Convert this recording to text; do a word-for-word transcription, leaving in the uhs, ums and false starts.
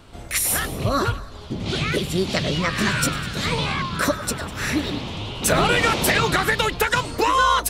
くそ気づいたらいなくなっちゃった。こっちが不利。誰が手を貸せと言ったか。バー